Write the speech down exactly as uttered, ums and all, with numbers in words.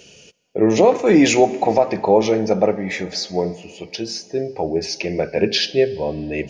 "Różowy i żłobkowaty korzeń zabarwił się w słońcu soczystym połyskiem eterycznie wonnej wody."